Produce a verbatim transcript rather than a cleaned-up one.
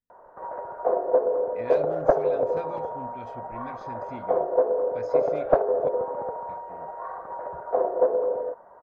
El álbum fue lanzado junto a su primer sencillo, Pacific.